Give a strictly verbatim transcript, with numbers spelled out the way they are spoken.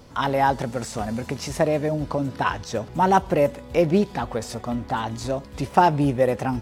alle altre persone, perché ci sarebbe un contagio, ma la PrEP evita questo contagio, ti fa vivere tranquillo.